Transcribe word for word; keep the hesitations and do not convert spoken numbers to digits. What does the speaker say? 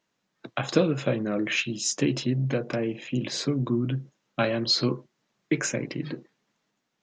After the final she stated that I feel so good, I am so excited.